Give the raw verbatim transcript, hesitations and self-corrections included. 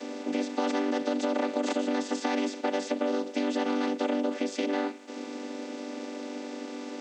Disposen de tots els recursos necessaris per a ser productius en un entorn d'oficina.